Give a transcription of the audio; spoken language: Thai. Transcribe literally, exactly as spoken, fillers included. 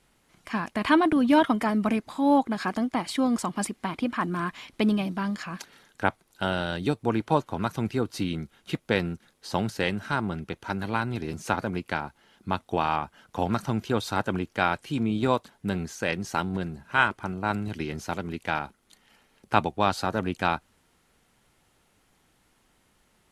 ค่ะแต่ถ้ามาดูยอดของการบริโภคนะคะตั้งแต่ช่วงสองพันสิบแปดที่ผ่านมาเป็นยังไงบ้างคะครับยอดบริโภคของนักท่องเที่ยวจีนคิดเป็น สองแสนห้าหมื่นแปดพัน ล้านเหรียญสหรัฐอเมริกามากกว่าของนักท่องเที่ยวสหรัฐอเมริกาที่มียอด หนึ่งแสนสามหมื่นห้าพัน ล้านเหรียญสหรัฐอเมริกาถ้าบอกว่าสหรัฐอเมริกา